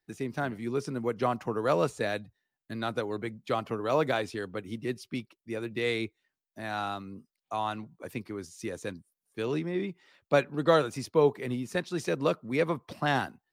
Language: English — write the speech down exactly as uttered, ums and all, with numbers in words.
the same time, if you listen to what John Tortorella said, and not that we're big John Tortorella guys here, but he did speak the other day um, on, I think it was C S N Philly maybe, but regardless, he spoke and he essentially said, look, we have a plan.